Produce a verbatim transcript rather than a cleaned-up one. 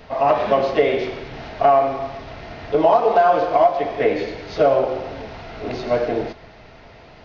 object on stage. Um, the model now is object-based, so let me see if I can